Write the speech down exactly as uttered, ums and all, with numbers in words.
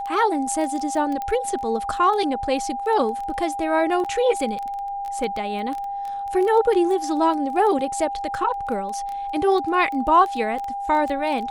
Alan says it is on the principle of calling a place a grove because there are no trees in it, said Diana. For nobody lives along the road except the Copp girls and old Martin Bovyer at the farther end,